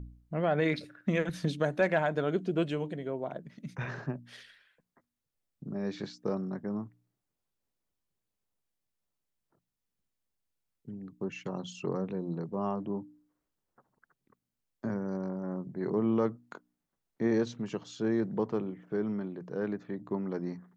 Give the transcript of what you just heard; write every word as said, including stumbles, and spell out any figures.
عيب عليك. مش محتاجة حد، لو جبت دوج ممكن يجاوب عادي. ماشي استنى كده، نخش على السؤال اللي بعده. آه بيقول لك ايه اسم شخصية بطل الفيلم اللي اتقالت فيه الجملة دي؟